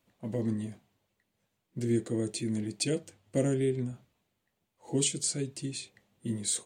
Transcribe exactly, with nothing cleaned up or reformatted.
обо мне. Две каватины летят параллельно, хочет сойтись и не сходят.